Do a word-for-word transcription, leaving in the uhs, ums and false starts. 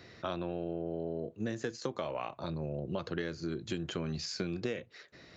あの面接とかはあの、まあ、とりあえず順調に進んで、